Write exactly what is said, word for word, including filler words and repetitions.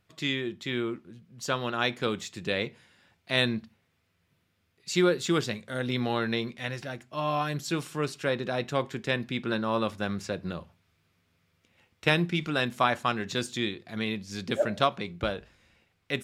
to to someone I coached today, and she was she was saying early morning, and it's like, oh, I'm so frustrated. I talked to ten people, and all of them said no. ten people and five hundred. Just to, I mean, it's a different topic, but it's